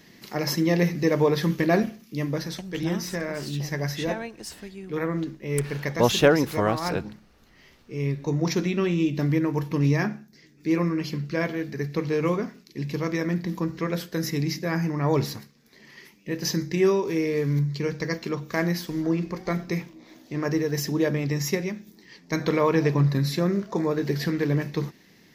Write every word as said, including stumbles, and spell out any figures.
a las señales de la población penal y en base a su experiencia y sagacidad lograron eh, percatarse well, de que se trataba algo. Eh, con mucho tino y también oportunidad pidieron un ejemplar detector de droga, el que rápidamente encontró las sustancias ilícitas en una bolsa. En este sentido, eh, quiero destacar que los canes son muy importantes en materia de seguridad penitenciaria, tanto en labores de contención como detección de elementos